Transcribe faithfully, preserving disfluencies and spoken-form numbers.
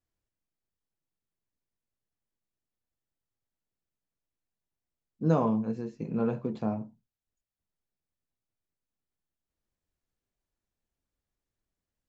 No, ese sí, no lo he escuchado.